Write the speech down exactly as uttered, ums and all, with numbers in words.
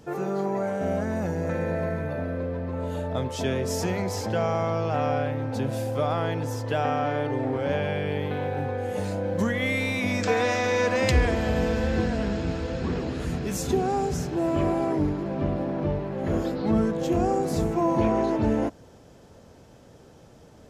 The way I'm chasing starlight to find a star away. Breathe it in. It's just now. We're just falling.